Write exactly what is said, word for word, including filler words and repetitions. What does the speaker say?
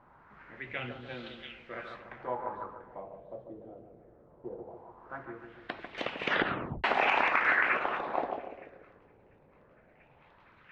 We can then perhaps talk about what we have here. Thank you.